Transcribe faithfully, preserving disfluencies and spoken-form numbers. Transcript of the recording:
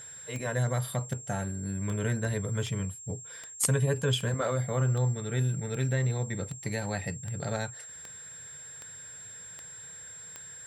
هيجي عليها بقى الخط بتاع المونوريل ده هيبقى ماشي من فوق. بس انا في حته مش فاهمها قوي، حوار ان هو المونوريل المونوريل ده يعني هو بيبقى في اتجاه واحد، هيبقى بقى